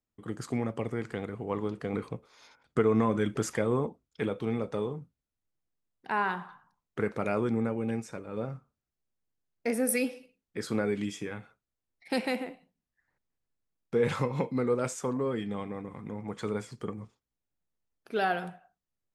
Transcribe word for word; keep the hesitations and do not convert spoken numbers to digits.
Creo que es como una parte del cangrejo o algo del cangrejo. Pero no, del pescado, el atún enlatado, Ah, preparado en una buena ensalada, eso sí. es una delicia. Pero me lo das solo y no, no, no, no, muchas gracias, pero no. Claro.